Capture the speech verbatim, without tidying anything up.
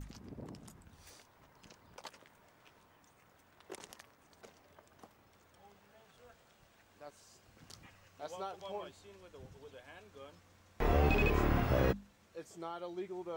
That's that's not important. With a, with a handgun. It's not illegal to